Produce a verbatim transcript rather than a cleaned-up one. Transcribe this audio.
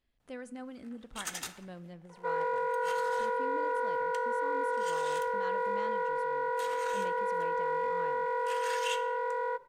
There was no one in the department at the moment of his arrival, so a few minutes later he saw Mister Waller come out of the manager's room and make his way down the aisle.